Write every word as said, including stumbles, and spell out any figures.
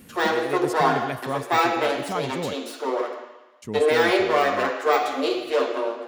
It was kind of left for us to figure out, which I enjoyed. The Marion Barber dropped a neat field goal